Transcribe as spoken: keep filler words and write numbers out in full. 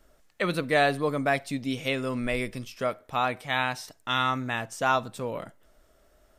Hey, what's up, guys? Welcome back to the Halo Mega Construct podcast. I'm Matt Salvatore.